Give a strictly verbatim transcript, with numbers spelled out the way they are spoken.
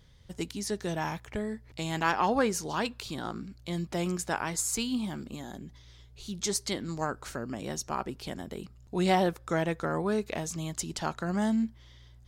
I think he's a good actor, and I always like him in things that I see him in. He just didn't work for me as Bobby Kennedy. We have Greta Gerwig as Nancy Tuckerman,